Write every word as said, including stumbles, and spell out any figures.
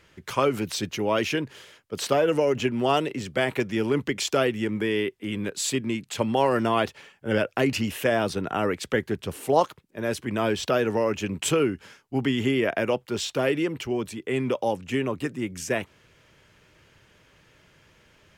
the COVID situation. But State of Origin one is back at the Olympic Stadium there in Sydney tomorrow night, and about eighty thousand are expected to flock. And as we know, State of Origin two will be here at Optus Stadium towards the end of June. I'll get the exact